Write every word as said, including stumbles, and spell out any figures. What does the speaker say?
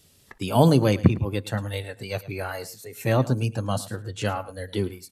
The only way people get terminated at the F B I is if they fail to meet the muster of the job and their duties.